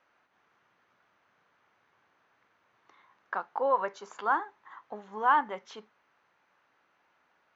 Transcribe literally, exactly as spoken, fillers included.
какого числа у влада четыре